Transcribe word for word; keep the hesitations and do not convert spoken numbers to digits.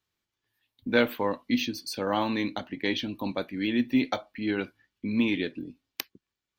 Therefore, issues surrounding application compatibility appeared immediately.